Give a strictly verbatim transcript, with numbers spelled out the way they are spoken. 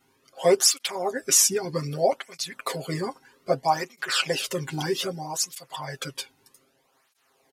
Heutzutage ist sie aber in Nord- und Südkorea bei beiden Geschlechtern gleichermaßen verbreitet.